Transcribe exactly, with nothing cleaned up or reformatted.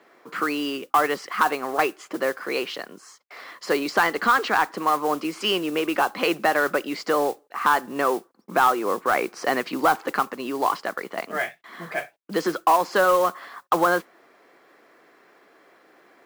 pre-artists having rights to their creations. So you signed a contract to Marvel and D C and you maybe got paid better, but you still had no value or rights. And if you left the company, you lost everything. Right. Okay. This is also one of